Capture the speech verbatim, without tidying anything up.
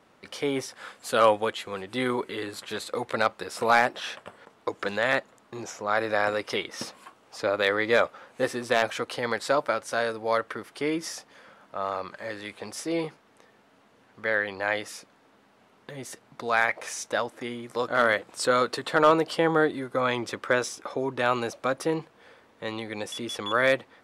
the case. So what you want to do is just open up this latch, open that, and slide it out of the case. So there we go. This is the actual camera itself outside of the waterproof case. Um, as you can see, very nice, nice black stealthy look. Alright, so to turn on the camera, you're going to press, hold down this button, and you're going to see some red.